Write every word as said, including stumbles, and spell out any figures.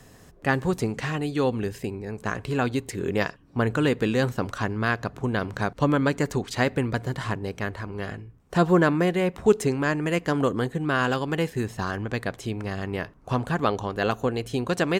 การพูดถึงค่านิยมหรือสิ่งต่างๆที่เรายึดถือเนี่ยมันก็เลยเป็นเรื่องสำคัญมากกับผู้นำครับเพราะมันมักจะถูกใช้เป็นบรรทัดฐานในการทำงานถ้าผู้นำไม่ได้พูดถึงมันไม่ได้กำหนดมันขึ้นมาแล้วก็ไม่ได้สื่อสารมันไปกับทีมงานเนี่ยความคาดหวังของแต่ละคนในทีมก็จะไม่